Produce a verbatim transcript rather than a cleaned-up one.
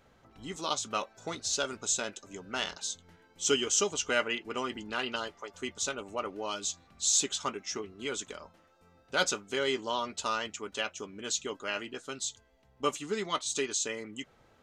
you've lost about zero point seven percent of your mass. So your surface gravity would only be ninety-nine point three percent of what it was six hundred trillion years ago. That's a very long time to adapt to a minuscule gravity difference, but if you really want to stay the same, you